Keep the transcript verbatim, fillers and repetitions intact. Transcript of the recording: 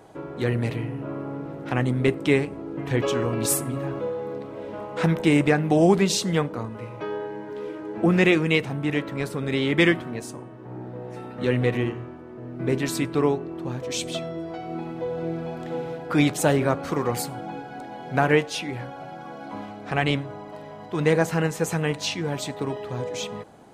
열매를 하나님 맺게 될 줄로 믿습니다. 함께 예배한 모든 심령 가운데 오늘의 은혜 단비를 통해서, 오늘의 예배를 통해서 열매를 맺을 수 있도록 도와주십시오. 그 잎사귀가 푸르러서 나를 치유하고 하나님 또 내가 사는 세상을 치유할 수 있도록 도와주시며